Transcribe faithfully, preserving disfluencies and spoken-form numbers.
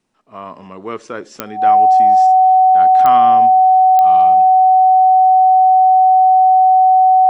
uh, on my website, sonny novelties dot com. Um,